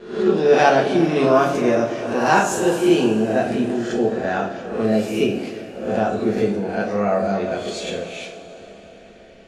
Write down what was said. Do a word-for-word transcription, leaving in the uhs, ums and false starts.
About a community life together. That's the thing that people talk about when they think about the good people at Marara Valley Baptist Church.